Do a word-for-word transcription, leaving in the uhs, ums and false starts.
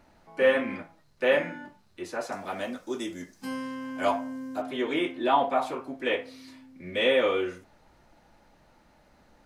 Pem, pem, et ça, ça me ramène au début. Alors, a priori, là, on part sur le couplet, mais euh,